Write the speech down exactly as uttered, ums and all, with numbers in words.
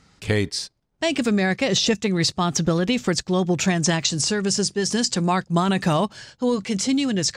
Kate's. Bank of America is shifting responsibility for its global transaction services business to Mark Monaco, who will continue in his